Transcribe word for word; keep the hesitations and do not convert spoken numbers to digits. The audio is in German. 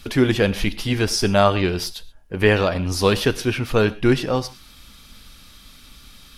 natürlich ein fiktives Szenario ist, wäre ein solcher Zwischenfall durchaus